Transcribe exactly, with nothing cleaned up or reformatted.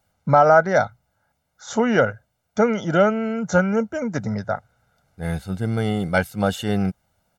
말라리아, 수열 등 이런 전염병들입니다. 네, 선생님이 말씀하신